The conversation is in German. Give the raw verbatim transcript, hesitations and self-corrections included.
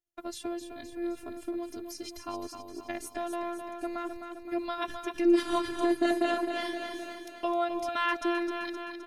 Schulden in Höhe von fünfundsiebzigtausend U S-Dollar gemacht, gemacht, genau. Und Martin